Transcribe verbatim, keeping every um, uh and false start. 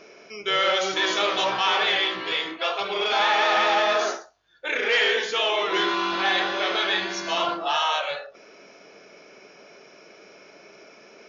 Dus is er nog maar één ding dat hem rest. Resoluut krijgt hem een winst van Arend.